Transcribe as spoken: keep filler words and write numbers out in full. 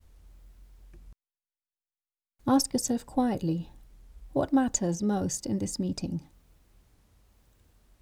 Ask yourself quietly, what matters most in this meeting?